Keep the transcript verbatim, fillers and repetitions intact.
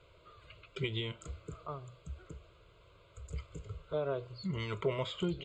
Ты где? А. Какая разница? По мосту иди.